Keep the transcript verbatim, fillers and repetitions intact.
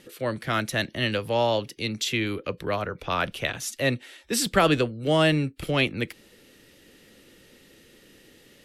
form content, and it evolved into a broader podcast. And this is probably the one point in the